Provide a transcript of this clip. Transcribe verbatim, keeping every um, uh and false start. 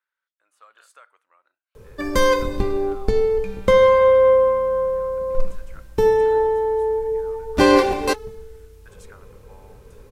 And so I just stuck with running.